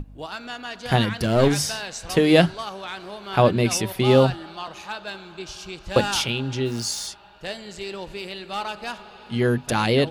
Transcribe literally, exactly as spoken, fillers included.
kind of does to you, how it makes you feel, what changes your diet